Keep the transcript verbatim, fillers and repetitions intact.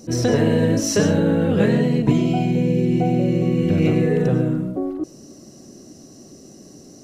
Ce serait bien.